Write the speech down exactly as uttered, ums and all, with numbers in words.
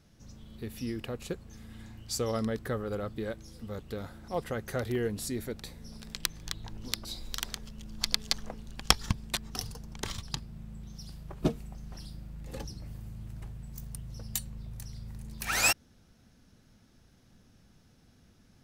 if you touched it. So I might cover that up yet, but uh, I'll try cut here and see if it works.